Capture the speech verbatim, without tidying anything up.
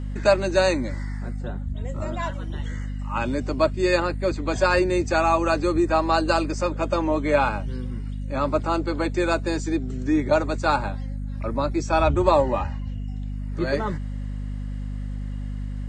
करने जाएंगे। अच्छा, नहीं तो बाकी यहाँ कुछ बचा ही नहीं, चारा उरा जो भी था माल जाल के सब खत्म हो गया है। यहाँ बथान पे बैठे रहते हैं, सिर्फ घर बचा है और बाकी सारा डूबा हुआ है। तो